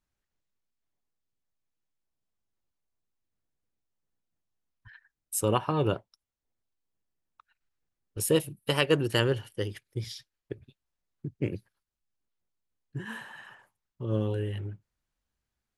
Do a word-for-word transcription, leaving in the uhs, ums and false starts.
صراحة لا. بس هي في في حاجات بتعملها بتعجبنيش. اه يعني.